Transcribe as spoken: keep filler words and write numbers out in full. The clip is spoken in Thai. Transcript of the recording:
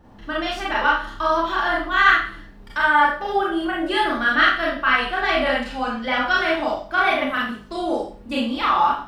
มันไม่ใช่แบบว่าอ๋อเผอิญว่าตู้นี้มันยื่นออกมามากเกินไปก็เลยเดินชนแล้วก็เลยหกก็เลยเป็นความผิดตู้อย่างนี้หรอ